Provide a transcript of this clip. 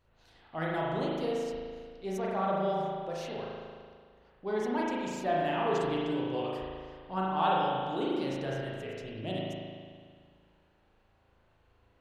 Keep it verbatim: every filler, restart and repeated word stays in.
All right, now Blinkist is like Audible, but short. Whereas it might take you seven hours to get through a book, on Audible, Blinkist does it in fifteen minutes.